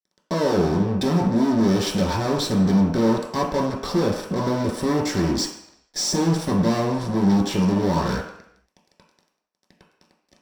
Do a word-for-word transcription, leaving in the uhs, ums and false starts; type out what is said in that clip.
"Oh, don't we wish the house had been built up on the cliff among the fir trees, safe above the reach of the water."